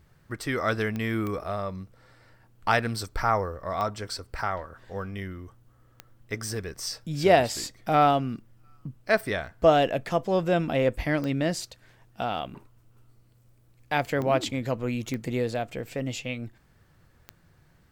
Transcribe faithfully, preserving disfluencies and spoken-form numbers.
Number two, are there new um, items of power or objects of power or new exhibits? So yes. Um, F yeah. But a couple of them I apparently missed. Um, after watching a couple of YouTube videos after finishing